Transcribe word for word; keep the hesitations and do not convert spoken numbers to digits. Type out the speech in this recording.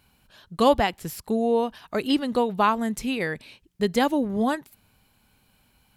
go back to school, or even go volunteer. The devil wants